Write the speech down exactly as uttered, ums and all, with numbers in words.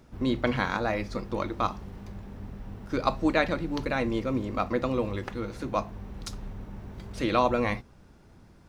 มีปัญหาอะไรส่วนตัวหรือเปล่าคืออัพพูดได้เท่าที่พูดก็ได้มีก็มีแบบไม่ต้องลงลึกเลยรู้สึกแบบสี่รอบแล้วไง